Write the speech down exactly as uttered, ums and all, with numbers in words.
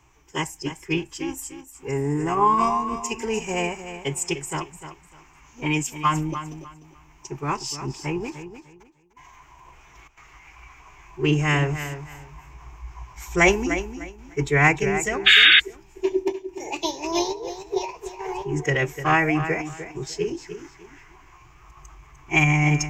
plastic creatures with long tickly hair that sticks up and is fun to brush and play with. We have Flamey, the dragon elf. He's got a fiery breath, will she? And